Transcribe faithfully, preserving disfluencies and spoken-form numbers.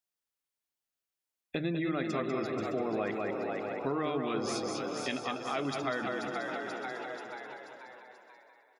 And then you and I talked about this before, like, like, like Burrow was, and I, I was tired of it.